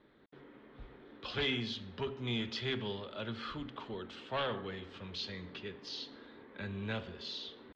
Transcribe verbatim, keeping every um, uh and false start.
Please book me a table at a food court far away from Saint Kitts and Nevis.